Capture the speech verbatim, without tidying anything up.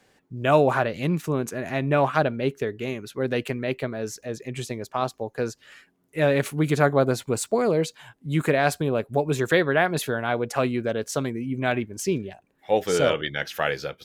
know how to influence and, and know how to make their games where they can make them as, as interesting as possible. Cause uh, if we could talk about this with spoilers, you could ask me like, what was your favorite atmosphere? And I would tell you that it's something that you've not even seen yet. Hopefully so, that'll be next Friday's episode.